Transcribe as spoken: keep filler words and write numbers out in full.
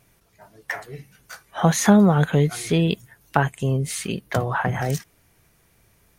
學生話佢知八件事都係喺